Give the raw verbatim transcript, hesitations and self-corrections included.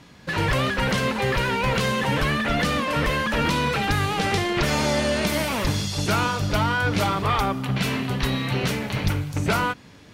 Sometimes I'm up. Some